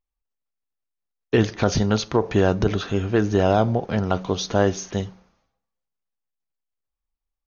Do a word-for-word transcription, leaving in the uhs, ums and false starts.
El casino es propiedad de los jefes de Adamo en la costa este.